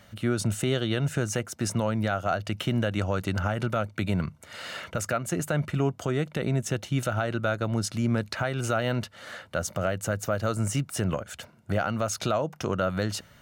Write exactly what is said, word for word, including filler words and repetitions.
religiösen Ferien für sechs bis neun Jahre alte Kinder, die heute in Heidelberg beginnen. Das Ganze ist ein Pilotprojekt der Initiative Heidelberger Muslime Teilseiend, das bereits seit zweitausendsiebzehn läuft. Wer an was glaubt oder welche